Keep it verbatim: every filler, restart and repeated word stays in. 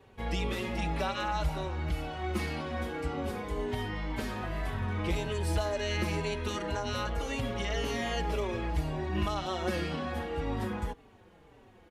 Dimenticato che non sarei ritornato indietro mai.